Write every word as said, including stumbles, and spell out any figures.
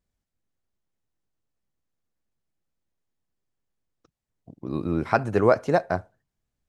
لحد دلوقتي لا.